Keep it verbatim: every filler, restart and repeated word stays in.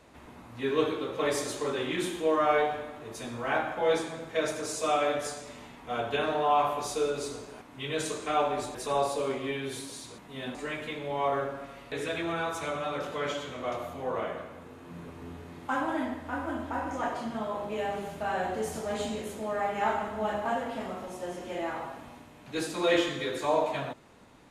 You look at the places where they use fluoride, it's in rat poison, pesticides, uh, dental offices, municipalities. It's also used in drinking water. Does anyone else have another question about fluoride? I want to, I would, I would like to know if uh, distillation gets fluoride out and what other chemicals does it get out? Distillation gets all chemicals.